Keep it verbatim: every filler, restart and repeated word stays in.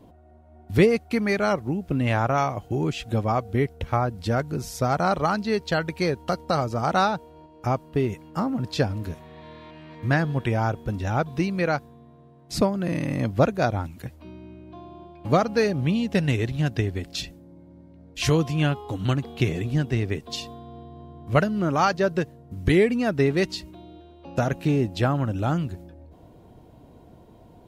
ਵੇਖ ਕੇ ਮੇਰਾ ਰੂਪ ਨਿਆਰਾ, ਹੋਸ਼ ਗਵਾ ਬੈਠਾ ਜਗ ਸਾਰਾ। ਰਾਂਝੇ ਛੱਡ ਕੇ ਤਖਤ ਹਜ਼ਾਰਾ, ਆਪੇ ਆਵਣ ਝੰਗ। ਮੈਂ ਮੁਟਿਆਰ ਪੰਜਾਬ ਦੀ, ਮੇਰਾ ਸੋਨੇ ਵਰਗਾ ਰੰਗ। ਵਰਦੇ ਮੀਂਹ ਤੇ ਨੇਰੀਆਂ ਦੇ ਵਿੱਚ, ਸ਼ੋਧੀਆਂ ਘੁੰਮਣ ਘੇਰੀਆਂ ਦੇ ਵਿੱਚ। ਵੜਨ ਲਾ ਜਦ ਬੇੜੀਆਂ ਦੇ ਵਿੱਚ, ਤਰ ਕੇ ਜਾਵਣ ਲੰਘ।